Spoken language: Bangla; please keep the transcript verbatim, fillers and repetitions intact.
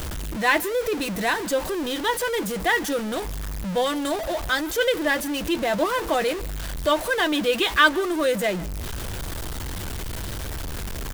রাজনীতিবিদরা যখন নির্বাচনে জেতার জন্য বর্ণ ও আঞ্চলিক রাজনীতি ব্যবহার করেন তখন আমি রেগে আগুন হয়ে যাই।